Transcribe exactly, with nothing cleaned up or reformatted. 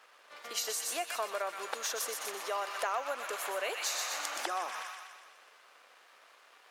Ist das die Kamera, wo du schon seit einem Jahr dauernd davor redest? Ja.